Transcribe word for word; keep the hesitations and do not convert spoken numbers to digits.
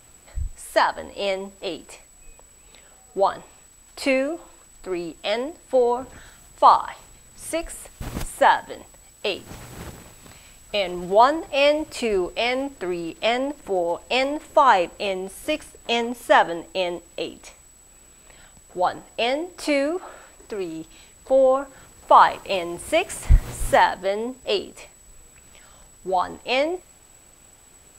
seven, and eight. One, two, three, and four, five, six, seven, eight. And one, and two, and three, and four, and five, and six, and seven, and eight. One, and two, three, four, five, and six, seven, eight. One, and